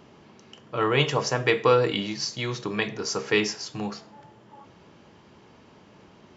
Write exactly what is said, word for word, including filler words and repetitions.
a range of sandpaper is used to make the surface smooth